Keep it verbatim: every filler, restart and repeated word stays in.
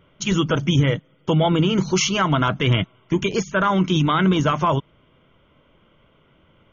चीज उतरती है तो मोमिनीन खुशियां मनाते हैं, क्योंकि इस तरह उनके ईमान में इजाफा होता है।